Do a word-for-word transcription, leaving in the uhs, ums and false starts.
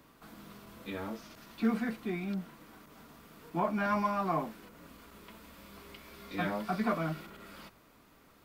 Yes. two fifteen. What now, my love? Yes. Have, have you got that?